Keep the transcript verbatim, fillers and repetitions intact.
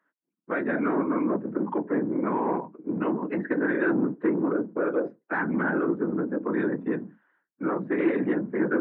Vaya, no, no, no te preocupes, no, no, es que en realidad no tengo recuerdos tan malos, yo no te podría decir, no sé, el día que